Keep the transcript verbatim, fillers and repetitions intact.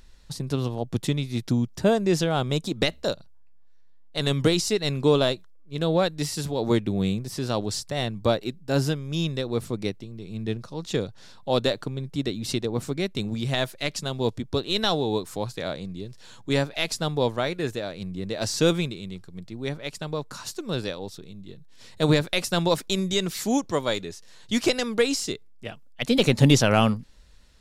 in terms of opportunity to turn this around, make it better, and embrace it and go like, you know what, this is what we're doing, this is our stand, but it doesn't mean that we're forgetting the Indian culture or that community that you say that we're forgetting. We have X number of people in our workforce that are Indians. We have X number of riders that are Indian, that are serving the Indian community. We have X number of customers that are also Indian. And we have X number of Indian food providers. You can embrace it. Yeah, I think they can turn this around